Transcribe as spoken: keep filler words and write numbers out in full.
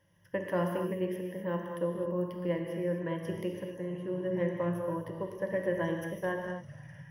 Contrasting भी देख सकते हैं आप, जो बहुत ही प्यारी सी और मैचिंग देख सकते हैं शूज़ एंड हैंड पास बहुत ही खूबसूरत डिज़ाइन के साथ।